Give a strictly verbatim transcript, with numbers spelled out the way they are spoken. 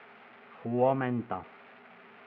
Huomenta